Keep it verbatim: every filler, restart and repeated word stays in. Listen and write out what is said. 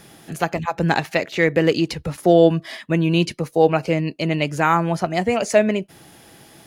that can happen that affect your ability to perform when you need to perform, like in, in an exam or something. I think like so many